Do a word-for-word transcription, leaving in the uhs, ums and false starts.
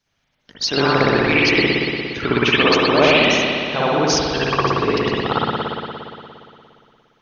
So now we're going to which was the ways how was the cultivated land.